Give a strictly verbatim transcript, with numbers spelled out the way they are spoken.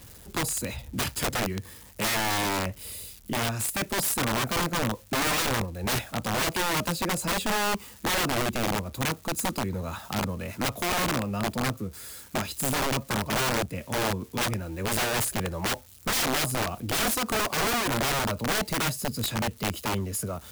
ポッセだったという、えー、いやステポッセもなかなかの上があるのでね、あとおまけは私が最初に生で見ているのがトラックツーというのがあるので、まあこういうのはなんとなく、まあ必然だったのかなって思うわけなんでございますけれども、まずは原作のアニメの中だとね、照らしつつ喋っていきたいんですが、